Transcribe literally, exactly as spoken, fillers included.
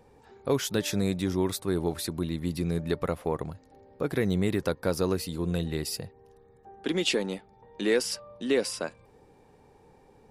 А уж ночные дежурства и вовсе были введены для проформы. По крайней мере, так казалось юной Лесе. Примечание. Лес, леса.